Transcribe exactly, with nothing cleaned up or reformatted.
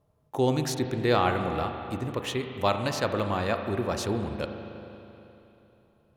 Comic സ്ട്രിപ്പിന്റെ ആഴമുള്ള, ഇതിനു പക്ഷേ വർണ്ണശബളമായ ഒരു വശവുമുണ്ട്.